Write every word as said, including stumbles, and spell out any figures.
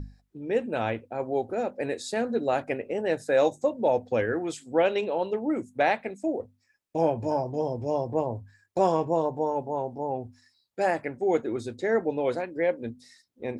midnight, I woke up and it sounded like an N F L football player was running on the roof back and forth. Boom, boom, boom, boom, boom, boom, boom, boom, boom, boom, back and forth. It was a terrible noise. I grabbed and, and